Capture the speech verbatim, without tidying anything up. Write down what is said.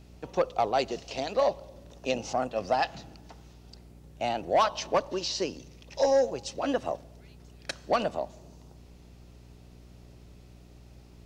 to put a lighted candle in front of that and watch what we see. Oh, it's wonderful. Wonderful.